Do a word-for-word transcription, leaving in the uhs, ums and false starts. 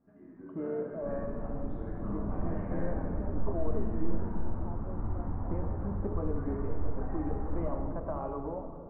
che è un core lì per tutte quelle biblioteche, per cui crea un catalogo